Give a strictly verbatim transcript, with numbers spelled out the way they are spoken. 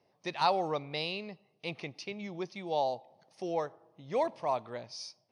that I will remain and continue with you all for your progress